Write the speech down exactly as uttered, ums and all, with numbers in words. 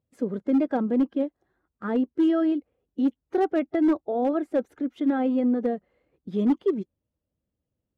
സുഹൃത്തിന്റെ കമ്പനിക്ക് I P ഒയിൽ ഇത്ര പെട്ടെന്ന് ഓവർ സബ്സ്ക്രിപ്ഷൻ ആയി എന്നത് എനിക്ക്